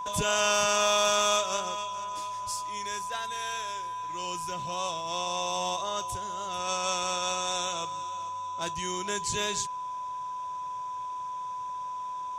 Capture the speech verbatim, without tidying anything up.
سینه زن روزه هاتم مدیون چشم